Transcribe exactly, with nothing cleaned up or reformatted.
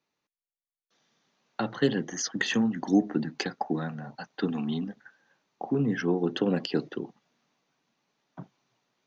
Après la destruction du groupe de Kakuan Atonomine, Kun et Jo retournent à Kyoto.